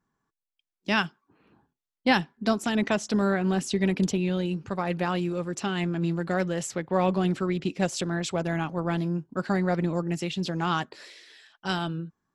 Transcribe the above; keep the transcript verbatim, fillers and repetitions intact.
Yeah. Yeah. Don't sign a customer unless you're going to continually provide value over time. I mean, regardless, like we're all going for repeat customers, whether or not we're running recurring revenue organizations or not. Um,